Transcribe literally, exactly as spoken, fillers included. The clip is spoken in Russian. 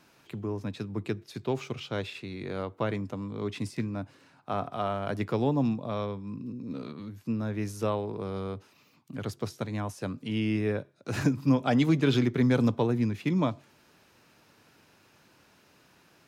Был, значит, букет цветов шуршащий, парень там очень сильно а, а, одеколоном а, на весь зал а, распространялся. И ну, они выдержали примерно половину фильма.